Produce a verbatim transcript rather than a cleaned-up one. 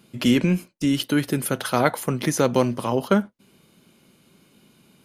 gegeben, die ich durch den Vertrag von Lissabon brauche?